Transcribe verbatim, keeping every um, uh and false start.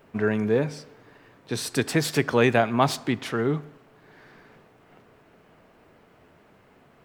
wondering this. Just statistically, that must be true.